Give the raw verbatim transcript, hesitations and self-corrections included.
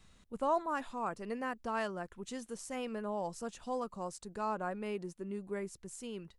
With all my heart, and in that dialect which is the same in all, such holocaust to God I made as the new grace beseemed.